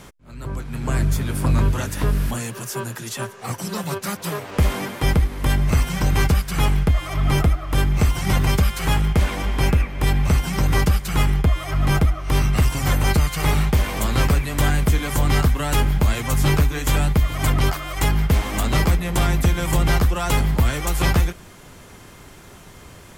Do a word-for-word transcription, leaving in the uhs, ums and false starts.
Она поднимает телефон от брата. Мои пацаны кричат: Акуна Матата, Акуна Матата, Акуна Матата, Акуна Матата, Акуна Матата. Она поднимает телефон от брата. Мои пацаны кричат. Она поднимает телефон от брата. Мои пацаны кричат.